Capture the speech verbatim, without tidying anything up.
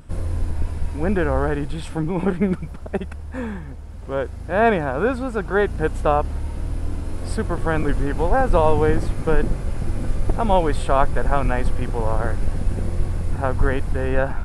winded already just from loading the bike. But anyhow, this was a great pit stop. Super friendly people, as always, but I'm always shocked at how nice people are, how great they uh,